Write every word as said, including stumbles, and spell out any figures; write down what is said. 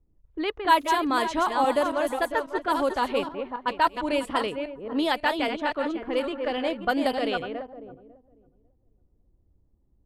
फ्लिपकार्टच्या माझ्या ऑर्डरवर सतत चुका होत आहेत. आता पुरे झाले. मी आता त्यांच्याकडून खरेदी करणे बंद करेन.